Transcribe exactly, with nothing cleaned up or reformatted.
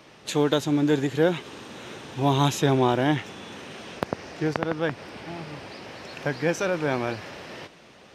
छोटा सा मंदिर दिख रहा है, वहाँ से हम आ रहे हैं। क्यों शरद भाई, थक गए शरद भाई हमारे?